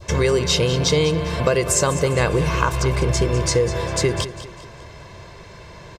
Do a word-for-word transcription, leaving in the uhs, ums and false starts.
really changing, but it's something that we have to continue to to